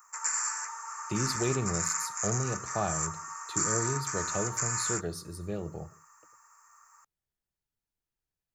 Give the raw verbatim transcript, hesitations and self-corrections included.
These waiting lists only applied to areas where telephone service is available.